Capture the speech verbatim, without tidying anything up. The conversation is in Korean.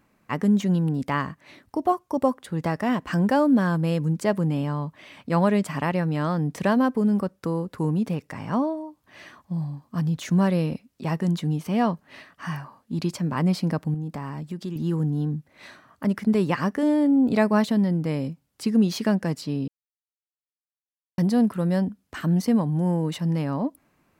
야근 중입니다. 꾸벅꾸벅 졸다가 반가운 마음에 문자 보내요. 영어를 잘하려면 드라마 보는 것도 도움이 될까요? 어, 아니 주말에 야근 중이세요? 아유, 일이 참 많으신가 봅니다. 육일이오 님. 아니 근데 야근이라고 하셨는데 지금 이 시간까지 완전 그러면 밤샘 업무셨네요.